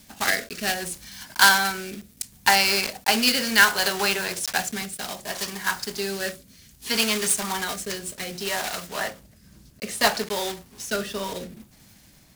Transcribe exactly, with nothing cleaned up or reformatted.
part because um, I I needed an outlet, a way to express myself that didn't have to do with fitting into someone else's idea of what acceptable social